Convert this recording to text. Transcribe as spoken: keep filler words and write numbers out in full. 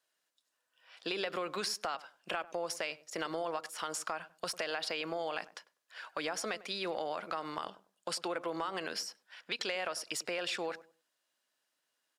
Lillebror Gustav drar på sig sina målvaktshandskar och ställer sig i målet. Och jag som är tio år gammal och storebror Magnus, vi klär oss i spelskjort